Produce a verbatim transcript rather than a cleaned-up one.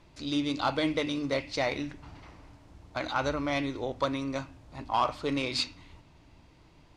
leaving, abandoning that child, and other man is opening a, an orphanage.